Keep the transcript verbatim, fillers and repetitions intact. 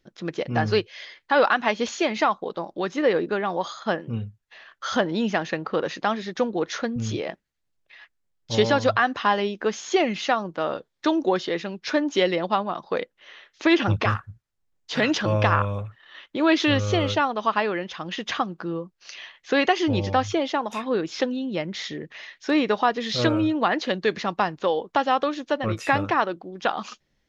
这么简单，嗯、所以他有安排一些线上活动。我记得有一个让我很、嗯、很印象深刻的是，当时是中国春节，嗯、学校就安排了一个线上的中国学生春节联欢晚会，非常尬，全程尬。呃因为是线上的话，还有人尝试唱歌，所以但是你知道线上的话会有声音延迟，所以的话就是声音完全对不上伴奏，大家都是在那里尴尬的鼓掌。